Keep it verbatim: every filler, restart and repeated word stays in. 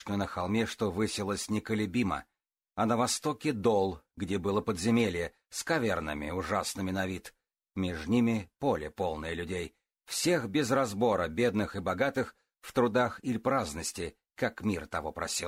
что на холме, что высилось неколебимо, а на востоке дол, где было подземелье, с кавернами ужасными на вид. Меж ними поле, полное людей, всех без разбора, бедных и богатых, в трудах или праздности, как мир того просил.